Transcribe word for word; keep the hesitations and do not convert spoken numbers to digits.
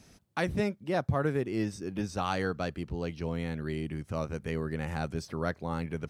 I think, yeah, part of it is a desire by people like Joy-Ann Reid, who thought that they were going to have this direct line to the